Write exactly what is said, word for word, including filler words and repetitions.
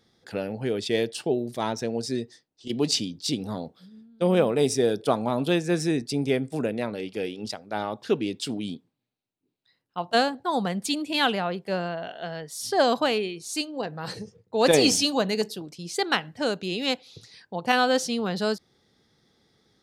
可能会有一些错误发生，或是提不起劲、哦、都会有类似的状况，所以这是今天负能量的一个影响，大家要特别注意。好的，那我们今天要聊一个呃社会新闻嘛，国际新闻的一个主题是蛮特别，因为我看到这新闻说